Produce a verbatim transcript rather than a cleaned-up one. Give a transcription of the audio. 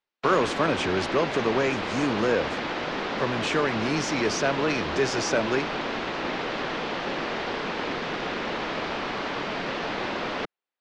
Burroughs Furniture is built for the way you live. From ensuring easy assembly and disassembly,